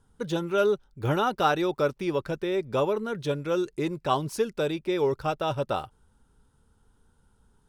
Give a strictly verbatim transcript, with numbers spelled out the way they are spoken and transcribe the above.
General ઘણા કાર્યો કરતી વખતે ગવર્નર જનરલ ઇન કાઉન્સિલ તરીકે ઓળખાતા હતા.